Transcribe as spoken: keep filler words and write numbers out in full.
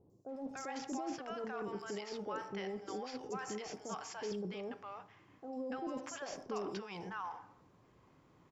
A responsible government is one that knows what is not sustainable and will put a stop to it now.